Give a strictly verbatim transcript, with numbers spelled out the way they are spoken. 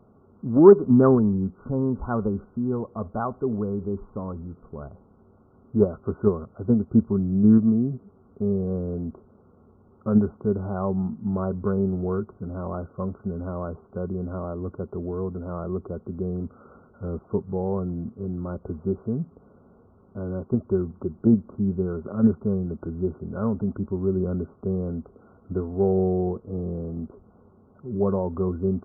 Would knowing you change how they feel about the way they saw you play? Yeah, for sure. I think if people knew me and understood how my brain works and how I function and how I study and how I look at the world and how I look at the game of football and in my position. And I think the the big key there is understanding the position. I don't think people really understand the role and what all goes into